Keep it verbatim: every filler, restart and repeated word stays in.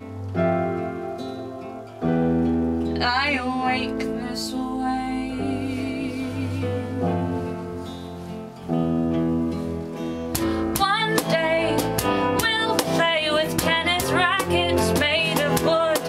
I awake this way, one day we'll play with tennis rackets made of wood,